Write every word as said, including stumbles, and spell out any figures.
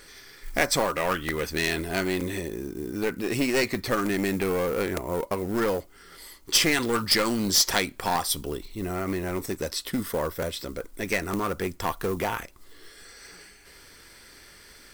That's hard to argue with, man. I mean, he they could turn him into a you know a, a real Chandler Jones type, possibly. You know, I mean, I don't think that's too far-fetched. But again, I'm not a big Taco guy.